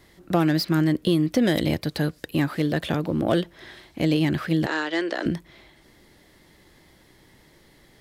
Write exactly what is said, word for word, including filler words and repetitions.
Barnombudsmannen inte möjlighet att ta upp enskilda klagomål eller enskilda ärenden.